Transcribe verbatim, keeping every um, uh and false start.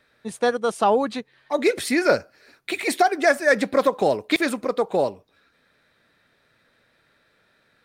Ministério da Saúde. Alguém precisa? Que, que história de, de protocolo? Quem fez o protocolo?